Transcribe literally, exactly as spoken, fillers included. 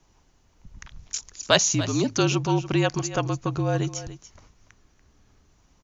Спасибо, мне тоже было приятно с тобой поговорить.